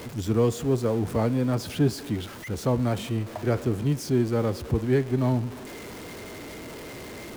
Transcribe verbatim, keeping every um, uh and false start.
wzrosło zaufanie nas wszystkich, że są nasi ratownicy, zaraz podbiegną.